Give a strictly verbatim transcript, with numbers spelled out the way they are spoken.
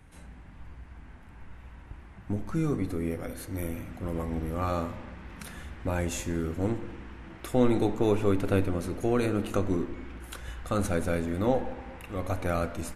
木曜日といえばですね、この番組は毎週本当にご好評いただいてます恒例の企画、関西在住の若手アーティス